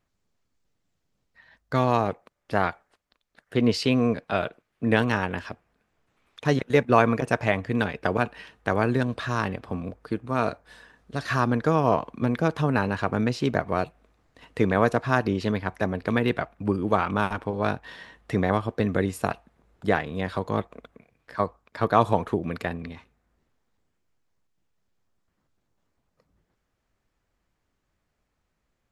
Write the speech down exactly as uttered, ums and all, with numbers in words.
ก็จาก finishing เอ่อเนื้องานนะครับถ้าเรียบร้อยมันก็จะแพงขึ้นหน่อยแต่ว่าแต่ว่าเรื่องผ้าเนี่ยผมคิดว่าราคามันก็มันก็เท่านั้นนะครับมันไม่ใช่แบบว่าถึงแม้ว่าจะผ้าดีใช่ไหมครับแต่มันก็ไม่ได้แบบหวือหวามากเพราะว่าถึงแม้ว่าเขาเป็นบริษัทใหญ่เงี้ยเขาก็เขาเขาก็เอาของถูกเหมือนกันไง